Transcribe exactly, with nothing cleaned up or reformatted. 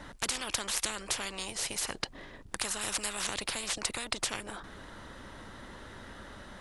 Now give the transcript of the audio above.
I do not understand Chinese, he said, because I have never had occasion to go to China.